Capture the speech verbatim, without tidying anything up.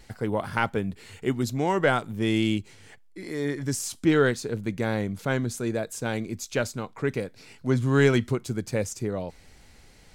exactly what happened. It was more about the uh, the spirit of the game. Famously, that saying, "It's just not cricket," was really put to the test here, Ol.